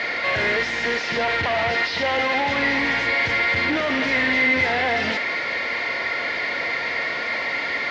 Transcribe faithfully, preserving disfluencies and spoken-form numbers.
Ese siapa Charui Nonggilian